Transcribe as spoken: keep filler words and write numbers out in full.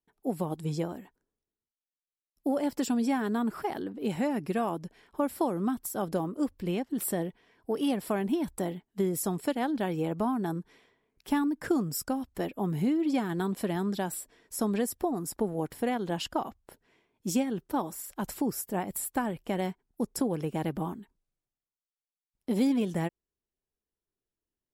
och vad vi gör. Och eftersom hjärnan själv i hög grad har formats av de upplevelser och erfarenheter vi som föräldrar ger barnen, kan kunskaper om hur hjärnan förändras som respons på vårt föräldraskap hjälpa oss att fostra ett starkare och tåligare barn. Vi vill där